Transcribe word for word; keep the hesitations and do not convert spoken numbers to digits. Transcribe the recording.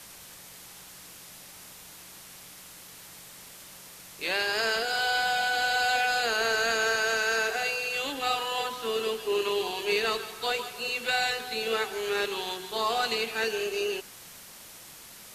يا أيها الرسل كلوا من الطيبات واعملوا صالحا